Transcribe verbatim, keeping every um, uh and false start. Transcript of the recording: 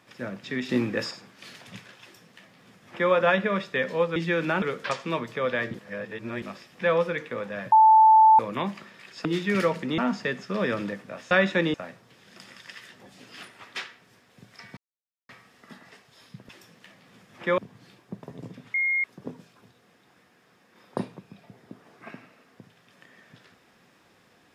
じゃあ中心です。今日は代表して大鶴二十七勝信兄弟に祈ります。で、大鶴兄弟のにじゅうろく、にじゅうなな節を読んでください。最初に今日